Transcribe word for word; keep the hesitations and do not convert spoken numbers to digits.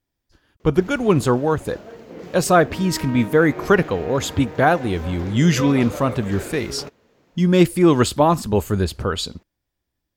But the good ones are worth it. S I Ps can be very critical or speak badly of you, usually in front of your face. You may feel responsible for this person.